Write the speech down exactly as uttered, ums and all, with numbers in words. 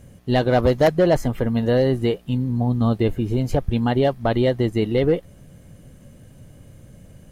La gravedad de las enfermedades de inmunodeficiencia primaria varía desde leve